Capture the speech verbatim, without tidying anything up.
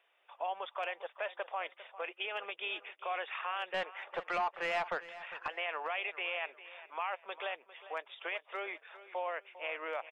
almost got into press the point, but Eamon McGee got his hand in to block the effort, and then right at the end Mark McGlynn went straight through for a Rua.